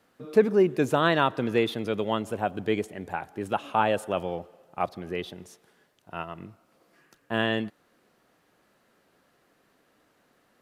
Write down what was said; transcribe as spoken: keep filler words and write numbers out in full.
Typically, design optimizations are the ones that have the biggest impact. These are the highest level optimizations. Um, and